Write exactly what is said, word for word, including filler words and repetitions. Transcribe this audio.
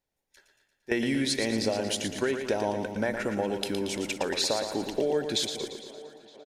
They use enzymes to break down macromolecules which are recycled or disposed.